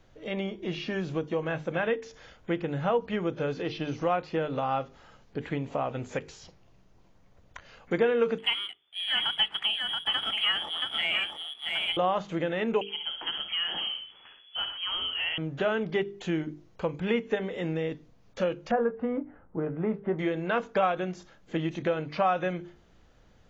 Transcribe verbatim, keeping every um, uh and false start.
any issues with your mathematics, we can help you with those issues right here live between five and six. We're going to look at last, we're going to end off. Don't get to complete them in their totality. We at least give you enough guidance for you to go and try them